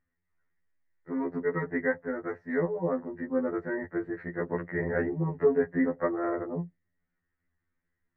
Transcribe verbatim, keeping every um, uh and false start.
¿Tú, tú que practicaste natación o algún tipo de natación en específica? Porque hay un montón de estilos para nadar, ¿no?